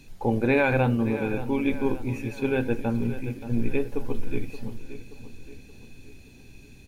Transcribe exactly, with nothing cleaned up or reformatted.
Congrega gran número de público y se suele retransmitir en directo por televisión.